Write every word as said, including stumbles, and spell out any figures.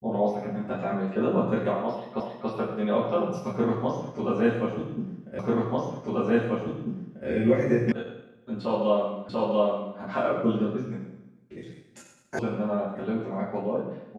وناقصك ان انت تعمل كده وهترجع مصر تكسر الدنيا اكتر وتستقر في مصر تبقى زي الفل. تستقر في مصر تبقى زي الفل. الواحد ان شاء الله ان شاء الله هنحقق كل ده باذن الله. ان انا اتكلمت معاك والله.